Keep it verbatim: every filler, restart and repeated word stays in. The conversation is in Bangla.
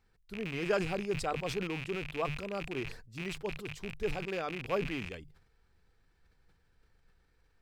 তুমি মেজাজ হারিয়ে চারপাশের লোকজনের তোয়াক্কা না করে জিনিসপত্র ছুঁড়তে থাকলে আমি ভয় পেয়ে যাই।